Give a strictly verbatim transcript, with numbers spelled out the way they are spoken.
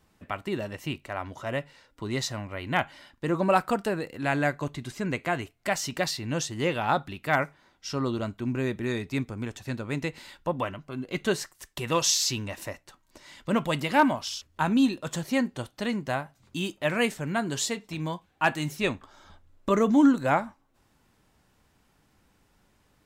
partida, es decir, que las mujeres pudiesen reinar. Pero como las Cortes de, la, la Constitución de Cádiz casi casi no se llega a aplicar, solo durante un breve periodo de tiempo en mil ochocientos veinte, pues bueno, esto es, quedó sin efecto. Bueno, pues llegamos a mil ochocientos treinta y el rey Fernando séptimo, atención, promulga